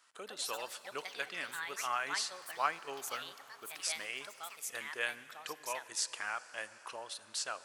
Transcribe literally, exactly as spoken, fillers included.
Go to Zoff looked at him with eyes wide open with dismay, and then took off his cap and crossed himself.